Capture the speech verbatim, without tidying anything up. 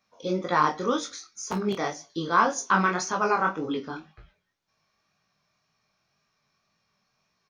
Entre etruscs, samnites i gals amenaçava la república.